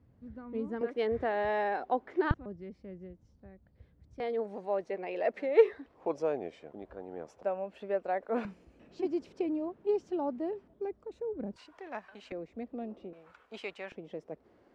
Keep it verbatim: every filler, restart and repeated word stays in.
w domu. Mieć zamknięte okna, w wodzie siedzieć, tak. W cieniu, w wodzie najlepiej. Chłodzenie się, unikanie miasta. W domu przy wiatraku. Siedzieć w cieniu, jeść lody, lekko się ubrać i tyle. I się uśmiechnąć i, i się cieszyć, że jest tak